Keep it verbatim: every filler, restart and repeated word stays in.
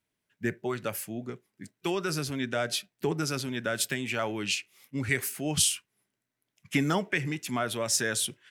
depois da fuga. E todas as unidades, todas as unidades têm já hoje um reforço que não permite mais o acesso